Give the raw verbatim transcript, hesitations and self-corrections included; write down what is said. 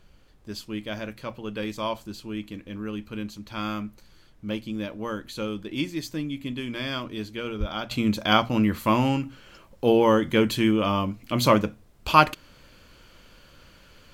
this week. I had a couple of days off this week and, and really put in some time making that work. So the easiest thing you can do now is go to the iTunes app on your phone, or go to, um, I'm sorry, the podcast.